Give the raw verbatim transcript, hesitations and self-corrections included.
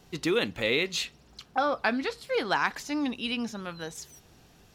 you doing, Paige? Oh, I'm just relaxing and eating some of this